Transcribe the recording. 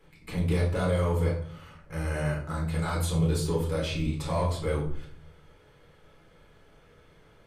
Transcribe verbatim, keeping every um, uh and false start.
can get that out of it, uh, and can add some of the stuff that she talks about.